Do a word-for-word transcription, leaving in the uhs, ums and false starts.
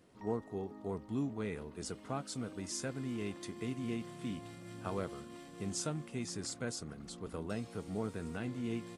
rorqual or blue whale is approximately seventy-eight to eighty-eight feet, however, in some cases specimens with a length of more than ninety-eight